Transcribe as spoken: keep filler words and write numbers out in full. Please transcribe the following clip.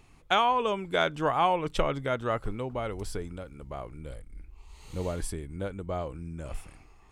All of them got dropped. All the charges got dropped because nobody would say nothing about nothing. Nobody said nothing about nothing.